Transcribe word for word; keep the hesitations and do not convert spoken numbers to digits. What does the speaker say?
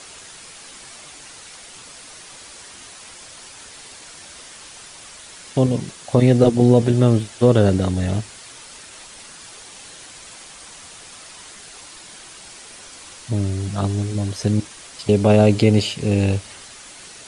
Onu Konya'da bulabilmem zor herhalde ama ya. Hmm, anladım. Senin şey bayağı geniş. e,